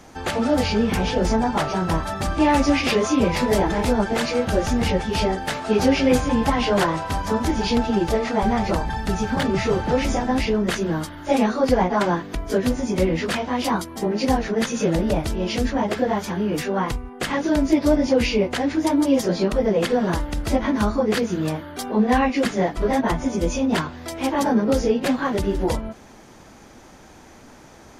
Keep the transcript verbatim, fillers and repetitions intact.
红豆的实力还是有相当保障的。第二就是舌系远处的两脉重要分支核心的舌替身，也就是类似于大蛇丸，从自己身体里钻出来那种，以及通灵术都是相当实用的技能。再然后就来到了佐助自己的忍术开发上。我们知道除了其血轮眼衍生出来的各大强力忍术外，它作用最多的就是当初在木叶所学会的雷遁了。在蟠桃后的这几年，我们的二柱子不但把自己的千鸟开发到能够随意变化的地步，